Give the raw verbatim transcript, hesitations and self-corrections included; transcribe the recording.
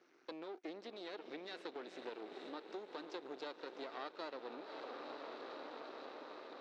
engineer ವಿನ್ಯಾಸಗೊಳಿಸಿದರು ಮತ್ತು ಪಂಚಭುಜಾಕೃತಿಯ ಆಕಾರವನ್ನು